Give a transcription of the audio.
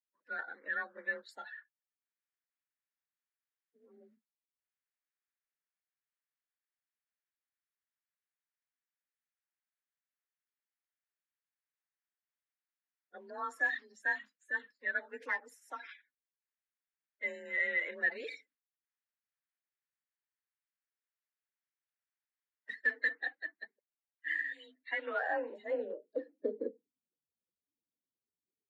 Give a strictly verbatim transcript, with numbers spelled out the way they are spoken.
لا يا رب اجاوب صح. مم. الله، سهل سهل سهل، يا رب يطلع بس صح. آه المريخ. حلوة قوي، حلوة.